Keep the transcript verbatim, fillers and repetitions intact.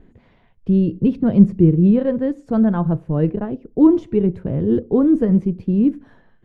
die nicht nur inspirierend ist, sondern auch erfolgreich und spirituell und sensitiv